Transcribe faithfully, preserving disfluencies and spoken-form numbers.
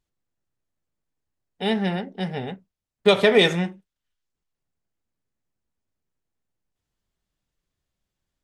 Uhum, uhum. Pior que é mesmo.